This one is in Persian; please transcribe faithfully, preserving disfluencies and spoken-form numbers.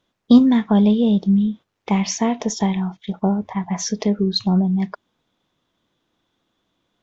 این مقاله علمی در سرتاسر آفریقا توسط روزنامه نگار